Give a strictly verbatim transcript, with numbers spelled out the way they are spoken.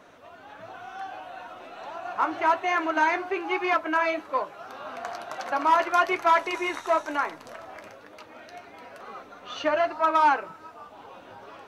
हम चाहते हैं मुलायम सिंह जी भी अपनाएं इसको, समाजवादी पार्टी भी इसको अपनाएं, शरद पवार